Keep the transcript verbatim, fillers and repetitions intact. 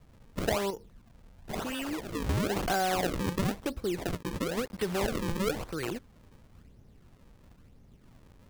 So, he uh, was a police officer, divorced with three.